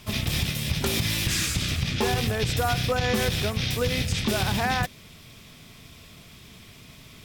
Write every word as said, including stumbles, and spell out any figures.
Then their star player completes the hack.